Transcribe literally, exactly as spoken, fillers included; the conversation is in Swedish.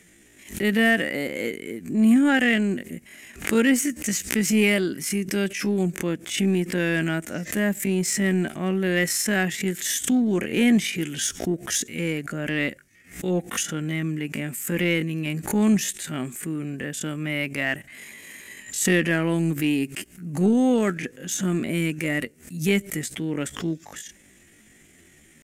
Det där, ni har en på det sättet speciell situation på Kimitöön att, att där finns en alldeles särskilt stor enskild skogsägare också, nämligen föreningen Konstsamfundet som äger Södra Långvik gård, som äger jättestora skogs